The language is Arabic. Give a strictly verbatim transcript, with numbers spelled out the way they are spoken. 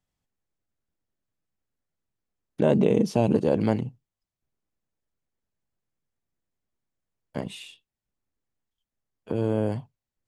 لا دي سهلة، دي ألمانيا. ماشي. أه